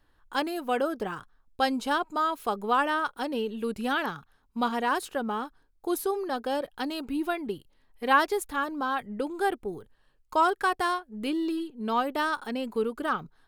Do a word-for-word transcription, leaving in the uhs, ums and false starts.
અને વડોદરા, પંજાબમાં ફગવાડા અને લુધિયાણા, મહારાષ્ટ્રમાં કુસુમનગર અને ભિવંડી, રાજસ્થાનમાં ડુંગરપુર, કોલકાતા, દિલ્હી, નોઇડા અને ગુરુગ્રામ